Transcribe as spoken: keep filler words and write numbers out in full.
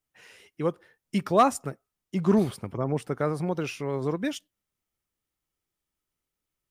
И вот и классно, и грустно, потому что когда смотришь э, за рубеж,